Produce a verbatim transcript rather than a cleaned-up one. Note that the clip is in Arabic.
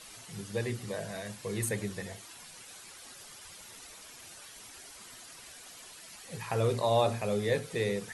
بالنسبه لي بتبقى كويسه جدا يعني. الحلويات اه الحلويات